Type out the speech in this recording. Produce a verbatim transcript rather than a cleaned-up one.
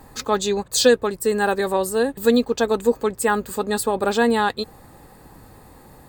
Uszkodził trzy policyjne radiowozy, w wyniku czego dwóch policjantów odniosło obrażenia i